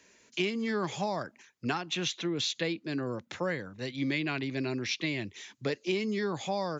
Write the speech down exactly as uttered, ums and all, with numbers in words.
in your heart, not just through a statement or a prayer that you may not even understand, but in your heart,